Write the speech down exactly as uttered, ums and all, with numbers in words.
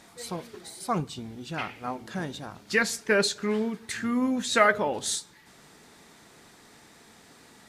上上紧一下，然后看一下。Just screw two circles.